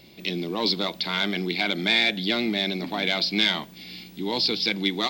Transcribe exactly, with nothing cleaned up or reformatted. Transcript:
in the Roosevelt time, and we had a mad young man in the White House now. You also said we welcome